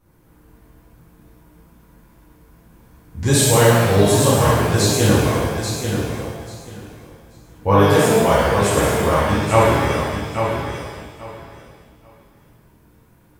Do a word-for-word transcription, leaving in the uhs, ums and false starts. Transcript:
This wire pulls is around this inner wire, this inner wire, this inner wire, while a different wire is wrapped around the outer wire, outer wire.